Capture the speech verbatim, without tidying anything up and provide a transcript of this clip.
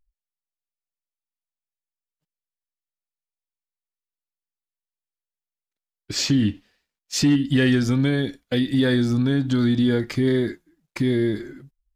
Sí, sí, y ahí es donde, ahí- y ahí es donde yo diría que, que